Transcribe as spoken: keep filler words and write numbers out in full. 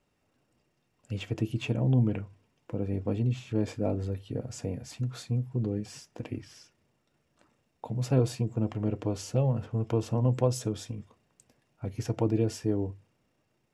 A gente vai ter que tirar um número. Por exemplo, a gente tivesse dados aqui, ó, a senha cinco, cinco, dois, três. Como saiu cinco na primeira posição, a segunda posição não pode ser o cinco. Aqui só poderia ser o